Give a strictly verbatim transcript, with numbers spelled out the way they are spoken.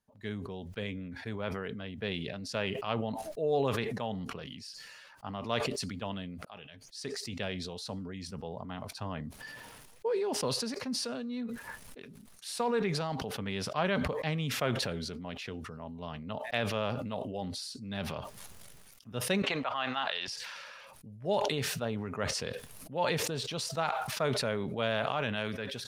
Google, Bing, whoever it may be, and say, I want all of it gone, please. And I'd like it to be done in, I don't know, sixty days or some reasonable amount of time. What are your thoughts? Does it concern you? Solid example for me is I don't put any photos of my children online. Not ever, not once, never. The thinking behind that is, what if they regret it? What if there's just that photo where, I don't know, they just